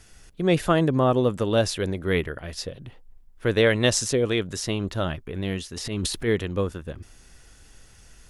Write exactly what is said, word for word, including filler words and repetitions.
You may find a model of the lesser and the greater, I said, for they are necessarily of the same type, and there is the same spirit in both of them.